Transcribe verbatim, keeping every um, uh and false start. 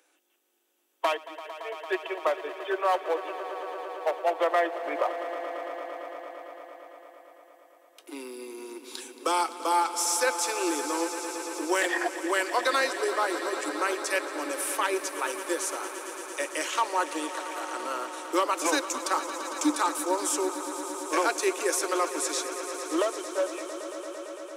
by the decision taken by the general body of organized labor. Mm, but, but certainly, no, when, when organized labor is not united on a fight like this, a hammer you are about to say two tack, two tack for also, they have taken a similar position. Let me tell you.